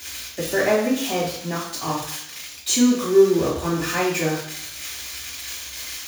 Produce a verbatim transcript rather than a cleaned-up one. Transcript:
But for every head knocked off, two grew upon the hydra.